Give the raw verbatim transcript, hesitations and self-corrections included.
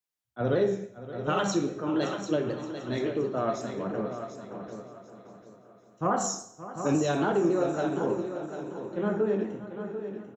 Otherwise, thoughts will come like flood, negative thoughts and whatever. Thoughts, when they are not in your control, cannot do anything.